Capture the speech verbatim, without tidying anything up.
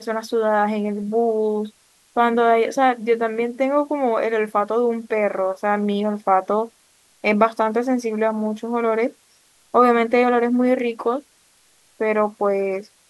personas sudadas en el bus, cuando hay, o sea, yo también tengo como el olfato de un perro, o sea, mi olfato es bastante sensible a muchos olores. Obviamente hay olores muy ricos, pero pues